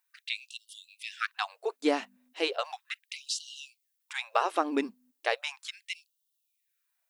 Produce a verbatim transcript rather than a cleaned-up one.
truyền tin vững về hoạt động quốc gia hay ở mục đích cao xa hơn, truyền bá văn minh, cải biên chính tình.